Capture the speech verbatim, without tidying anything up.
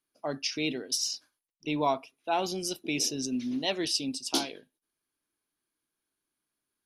are traitorous. They walk thousands of paces and never seem to tire.